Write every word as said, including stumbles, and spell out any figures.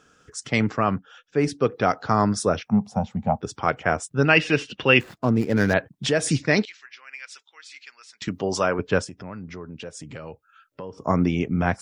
came from facebook.com slash group slash we got this podcast, the nicest place on the internet. Jesse, thank you for joining us. Of course, you can listen to Bullseye with Jesse Thorne and Jordan Jesse Go, both on the Max